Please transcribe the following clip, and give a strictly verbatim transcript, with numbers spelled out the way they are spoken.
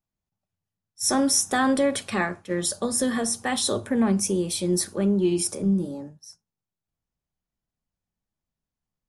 Some standard characters also have special pronunciations when used in names.